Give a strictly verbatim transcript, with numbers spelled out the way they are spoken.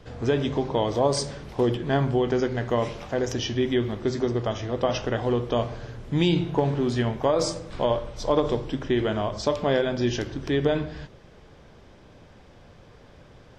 Az egyik oka az az, hogy nem volt ezeknek a fejlesztési régióknak közigazgatási hatásköre, holott a mi konklúziónk az, az adatok tükrében, a szakmai elemzések tükrében,